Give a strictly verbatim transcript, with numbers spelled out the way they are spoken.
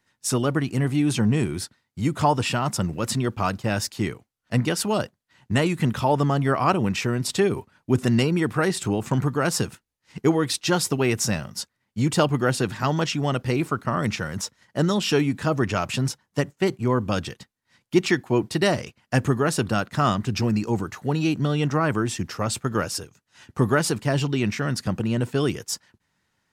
Celebrity interviews or news, you call the shots on what's in your podcast queue. And guess what? Now you can call them on your auto insurance too with the Name Your Price tool from Progressive. It works just the way it sounds. You tell Progressive how much you want to pay for car insurance, and they'll show you coverage options that fit your budget. Get your quote today at Progressive dot com to join the over twenty-eight million drivers who trust Progressive. Progressive Casualty Insurance Company and Affiliates.